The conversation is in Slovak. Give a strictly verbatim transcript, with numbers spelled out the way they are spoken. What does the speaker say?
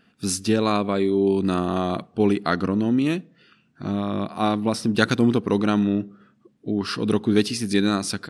vzdelávajú na poli agronómie a vlastne vďaka tomuto programu už od roku dvetisícjedenásť sa